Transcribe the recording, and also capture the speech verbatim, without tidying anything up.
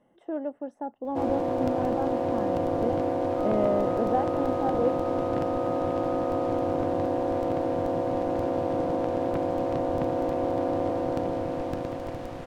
türlü fırsat bulamadığım konulardan bir tanesi. Ee, özellikle mesela web